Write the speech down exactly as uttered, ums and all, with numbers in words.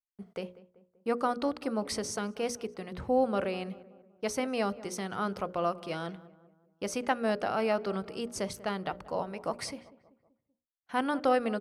joka on tutkimuksessaan keskittynyt huumoriin ja semioottiseen antropologiaan ja sitä myötä ajautunut itse stand-up-koomikoksi. Hän on toiminut